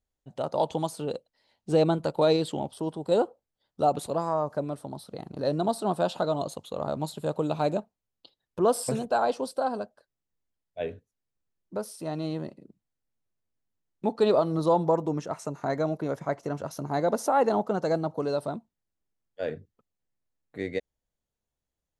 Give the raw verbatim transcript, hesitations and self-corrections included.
انت هتقعد في مصر زي ما انت كويس ومبسوط وكده، لا بصراحة كمل في مصر يعني، لان مصر ما فيهاش حاجة ناقصة بصراحة، مصر فيها كل حاجة، بلس ان انت عايش وسط اهلك. ايوه. بس يعني ممكن يبقى النظام برضو مش احسن حاجة، ممكن يبقى في حاجات كتير مش احسن حاجة، بس عادي انا ممكن اتجنب كل ده، فاهم؟ ايوه. اوكي.